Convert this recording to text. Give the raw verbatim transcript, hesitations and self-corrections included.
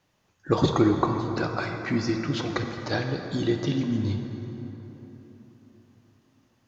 Lorsque le candidat a épuisé tout son capital, il est éliminé.